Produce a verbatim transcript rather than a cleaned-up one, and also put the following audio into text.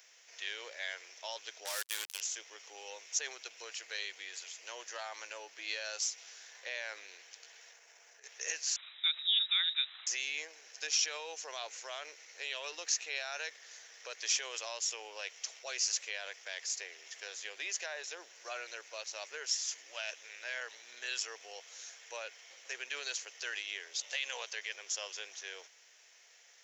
do, and all the Guar dudes are super cool. Same with the Butcher Babies. There's no drama, no B S, and it's see the show from out front. You know, it looks chaotic, but the show is also like twice as chaotic backstage, because, you know, these guys, they're running their butts off, they're sweating, they're miserable, but they've been doing this for thirty years. They know what they're getting themselves into.